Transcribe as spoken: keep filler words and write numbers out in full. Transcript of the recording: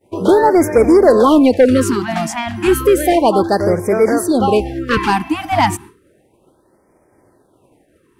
Ven a despedir el año con nosotros. Este sábado catorce de diciembre, a partir de las